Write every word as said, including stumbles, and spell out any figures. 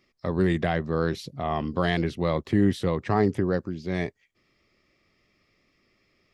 a really diverse um, brand as well too. So trying to represent